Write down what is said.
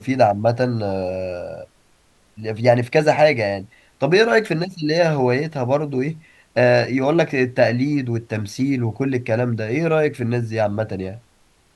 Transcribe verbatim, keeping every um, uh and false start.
مفيدة عامة آه، يعني في كذا حاجة يعني. طب ايه رأيك في الناس اللي هي هوايتها برضو ايه، آه يقول لك التقليد والتمثيل وكل الكلام ده؟ ايه رأيك في الناس دي عامة يعني؟